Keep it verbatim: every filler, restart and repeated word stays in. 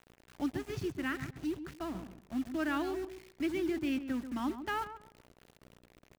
Und das ist uns recht eingefahren. Und vor allem, wir sind ja dort auf Malta